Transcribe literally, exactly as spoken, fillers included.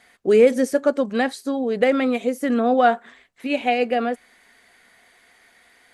ويهز ثقته بنفسه، ودايما يحس ان هو في حاجة مثلا